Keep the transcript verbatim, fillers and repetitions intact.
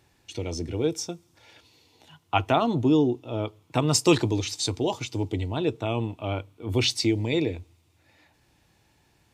что разыгрывается. А там был... Там настолько было что все плохо, что вы понимали, там в эйч ти эм эль